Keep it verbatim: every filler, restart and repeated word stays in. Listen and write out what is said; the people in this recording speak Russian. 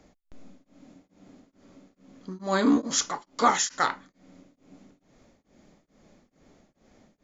мой муж какашка